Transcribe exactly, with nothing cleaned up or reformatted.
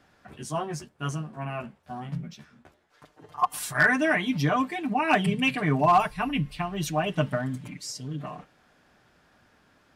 As long as it doesn't run out of time, which... Oh, further? Are you joking? Wow, you're making me walk. How many calories do I have to burn, you silly dog?